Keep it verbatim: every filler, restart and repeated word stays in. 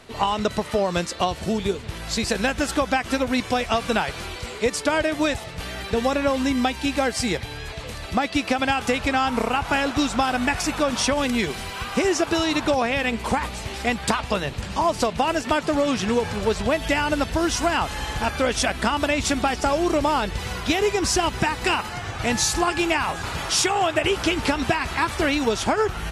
on the performance of Julio. She said, let us go back to the replay of the night. It started with the one and only Mikey Garcia. Mikey coming out, taking on Rafael Guzman of Mexico and showing you his ability to go ahead and crack and toppling it. Also, Vanes Martirosyan, who was went down in the first round after a shot combination by Saul Roman, getting himself back up and slugging out, showing that he can come back after he was hurt.